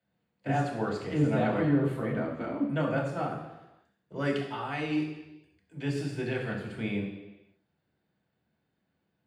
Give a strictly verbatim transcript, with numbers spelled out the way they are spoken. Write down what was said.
That's worst case. Is that what you're afraid of, though? No, that's not. Like, I... This is the difference between...